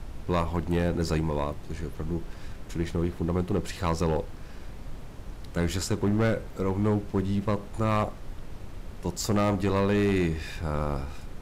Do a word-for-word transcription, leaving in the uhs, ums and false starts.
byla hodně nezajímavá, protože opravdu příliš nových fundamentů nepřicházelo. Takže se pojďme rovnou podívat na to, co nám dělali